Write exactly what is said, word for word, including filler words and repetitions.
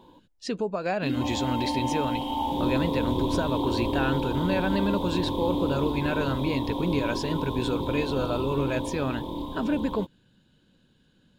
Si può pagare, non ci sono distinzioni. Ovviamente non puzzava così tanto e non era nemmeno così sporco da rovinare l'ambiente, quindi era sempre più sorpreso dalla loro reazione. Avrebbe comprato